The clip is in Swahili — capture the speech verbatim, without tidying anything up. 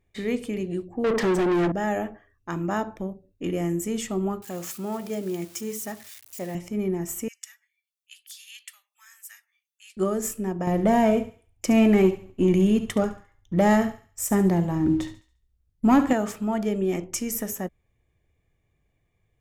shiriki ligi kuu Tanzania bara ambapo ilianzishwa mwaka elfu moja mia tisa thelathini na sita ikiitwa kwanza Eagles na baadaye tena iliitwa Dar Sunderland. Mwaka elfu moja mia tisa